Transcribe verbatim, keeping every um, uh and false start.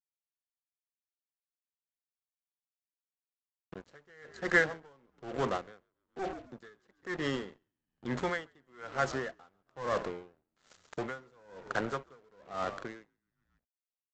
책을, 책을 한번 보고 나면 꼭 이제 책들이 인포메이티브하지 않더라도 보면서 간접적으로 아, 그